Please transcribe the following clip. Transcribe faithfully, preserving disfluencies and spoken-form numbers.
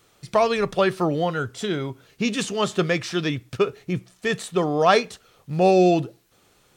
He's probably going to play for one or two. He just wants to make sure that he put he fits the right mold